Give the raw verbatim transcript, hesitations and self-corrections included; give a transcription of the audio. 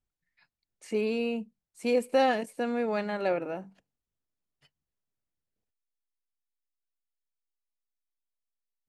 Sí, sí, está, está muy buena, la verdad.